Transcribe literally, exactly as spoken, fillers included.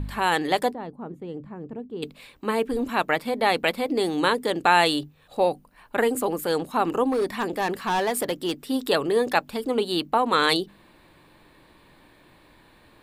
ฐานและกระจายความเสี่ยงทางธุรกิจไม่ให้พึ่งพาประเทศใดประเทศหนึ่งมากเกินไป หกเร่งส่งเสริมความร่วมมือทางการค้าและเศรษฐกิจที่เกี่ยวเนื่องกับเทคโนโลยีเป้าหมาย